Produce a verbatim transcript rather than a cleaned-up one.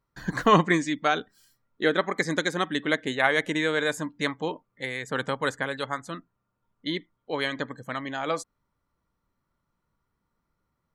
como principal. Y otra porque siento que es una película que ya había querido ver de hace tiempo, eh, sobre todo por Scarlett Johansson. Y obviamente porque fue nominada a los